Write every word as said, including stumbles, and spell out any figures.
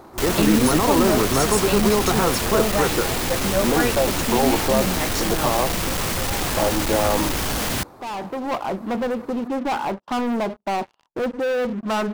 Yes, indeed. We're not alone with Myrtle because we also have Cliff Richard. Many thanks for all the plugs in the car. And, um... तो वो मतलब एक तरीके से अच्छा नहीं लगता है। वैसे